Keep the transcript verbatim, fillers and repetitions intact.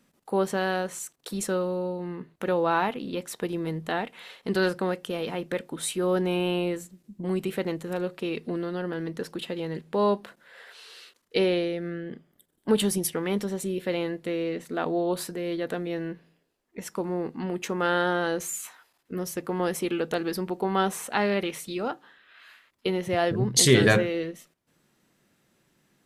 cosas quiso probar y experimentar. Entonces como que hay, hay percusiones muy diferentes a lo que uno normalmente escucharía en el pop. em, Muchos instrumentos así diferentes. La voz de ella también es como mucho más, no sé cómo decirlo, tal vez un poco más agresiva en ese álbum. Sí, ella, Entonces,